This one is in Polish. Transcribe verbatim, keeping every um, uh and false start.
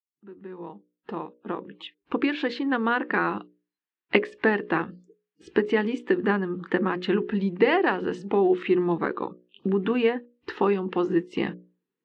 by było to robić. Po pierwsze, silna marka eksperta, specjalisty w danym temacie lub lidera zespołu firmowego buduje Twoją pozycję